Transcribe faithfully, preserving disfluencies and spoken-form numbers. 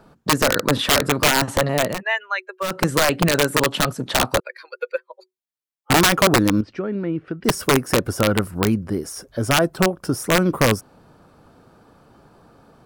dessert with shards of glass in it. And then, like, the book is like, you know, those little chunks of chocolate that come with the bill. I'm Michael Williams. Join me for this week's episode of Read This as I talk to Sloane Crosby.